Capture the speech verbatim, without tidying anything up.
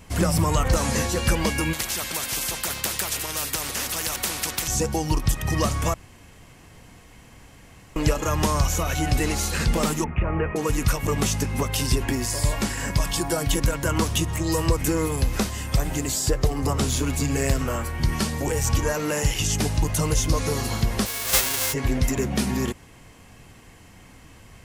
Plazmalardan yakamadım bir çakmakta, sokakta kaçmalardan. Hayatım çok güzel olur, tutkular par yarama. Sahilden hiç para yokken de olayı kavramıştık vakice biz. Acıdan kederden vakit bulamadım. Hanginizse ondan özür dileyemem. Bu eskilerle hiç mutlu tanışmadım. Sevindirebilirim.